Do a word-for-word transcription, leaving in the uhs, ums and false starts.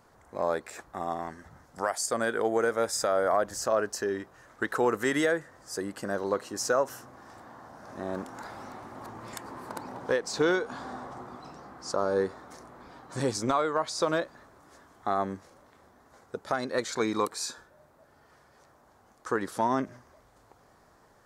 like um, rust on it or whatever, so I decided to record a video so you can have a look yourself. And that's her, so there's no rust on it. Um, the paint actually looks pretty fine.